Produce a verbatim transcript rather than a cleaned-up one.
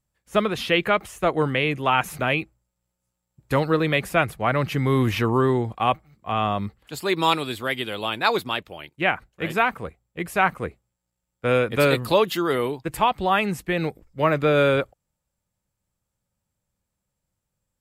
Some of the shakeups that were made last night don't really make sense. Why don't you move Giroux up? Um, Just leave him on with his regular line. That was my point. Yeah, right? exactly. Exactly. The it's, the Claude Giroux. The top line's been one of the